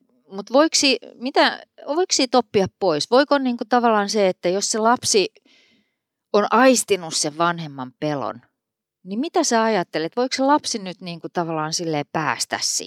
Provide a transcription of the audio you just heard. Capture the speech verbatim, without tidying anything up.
Mutta voiko, mitä, voiko siitä oppia pois? Voiko niin kuin tavallaan se, että jos se lapsi on aistinut sen vanhemman pelon, niin mitä sä ajattelet? Voiko se lapsi nyt niin kuin tavallaan silleen päästä siitä?